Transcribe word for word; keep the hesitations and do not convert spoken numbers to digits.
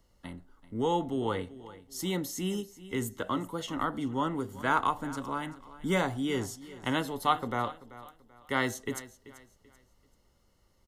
Whoa, boy. C M C is the unquestioned R B one with that offensive line? Yeah, he is. And as we'll talk about, guys, it's